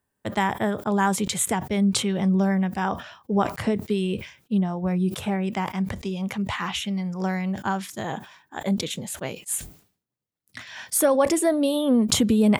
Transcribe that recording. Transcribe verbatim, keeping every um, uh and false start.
but that uh, allows you to step into and learn about what could be, you know, where you carry that empathy and compassion and learn of the uh, Indigenous ways. So what does it mean to be an